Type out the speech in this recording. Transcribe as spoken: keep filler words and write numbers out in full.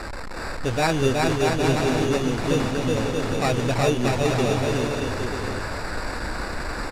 The van, the van, the van, the van, the van, the van, the van, the van,